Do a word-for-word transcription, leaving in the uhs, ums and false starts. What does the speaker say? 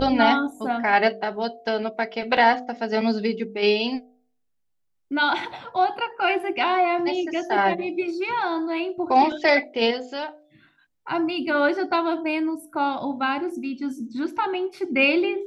né? O Nossa, cara tá botando pra quebrar, tá fazendo uns vídeos bem não. Outra coisa que, ai, amiga, você tá me necessários. vigiando, hein? Porque, Com certeza, amiga, hoje eu tava vendo os, co- vários vídeos justamente dele